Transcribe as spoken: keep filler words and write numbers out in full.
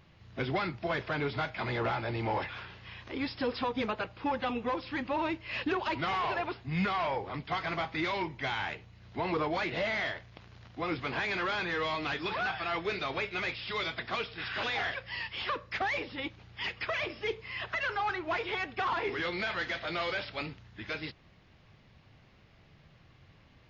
There's one boyfriend who's not coming around anymore. Are you still talking about that poor, dumb grocery boy? Lou, I no, told you there was... No, I'm talking about the old guy. One with the white hair. One who's been hanging around here all night, looking up at our window, waiting to make sure that the coast is clear. You're crazy. Crazy. I don't know any white-haired guys. Well, you'll never get to know this one, because he's...